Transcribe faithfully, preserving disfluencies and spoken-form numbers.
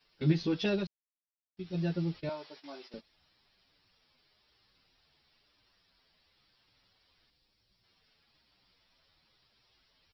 कभी सोचा अगर भी कर जाता तो क्या होता तुम्हारे साथ?